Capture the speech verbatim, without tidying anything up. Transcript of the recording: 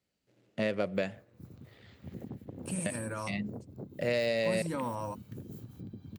Eh vabbè. Che Eh, era? niente. Come Eh, si chiamava?